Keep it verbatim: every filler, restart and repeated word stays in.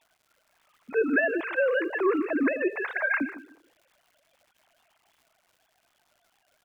The men fell into an animated discussion.